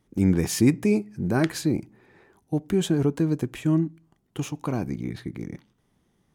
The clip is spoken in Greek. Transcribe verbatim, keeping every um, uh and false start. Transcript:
In the City, εντάξει, ο οποίος ερωτεύεται ποιον? Το Σωκράτη, κυρίες και κύριοι.